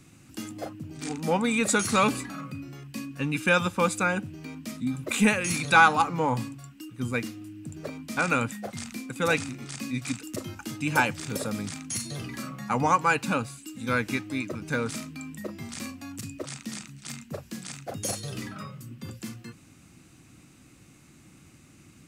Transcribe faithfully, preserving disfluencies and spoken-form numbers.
When you get so close and you fail the first time, you can't. You die a lot more because, like, I don't know. I feel like you get dehyped or something. I want my toast. You gotta get me the toast.